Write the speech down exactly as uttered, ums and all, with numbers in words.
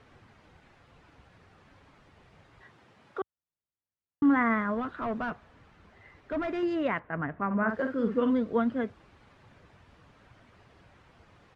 แล้วว่าเขาแบบก็ไม่ได้เหยียดแต่หมายความว่าก็คือช่วงหนึ่งอ้วนเคย